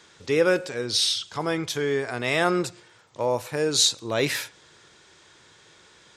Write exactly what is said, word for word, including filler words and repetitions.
David is coming to an end of his life.